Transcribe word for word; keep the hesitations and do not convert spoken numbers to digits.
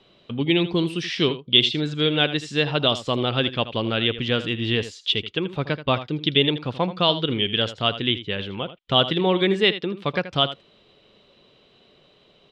Bugünün konusu şu, geçtiğimiz bölümlerde size hadi aslanlar, hadi kaplanlar yapacağız edeceğiz çektim. Fakat baktım ki benim kafam kaldırmıyor, biraz tatile ihtiyacım var. Tatilimi organize ettim fakat tatil...